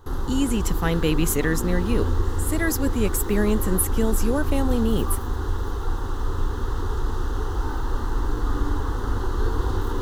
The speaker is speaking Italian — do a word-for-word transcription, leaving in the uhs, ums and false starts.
Easy to find babysitters near you. Sitters with the experience and skills your family needs.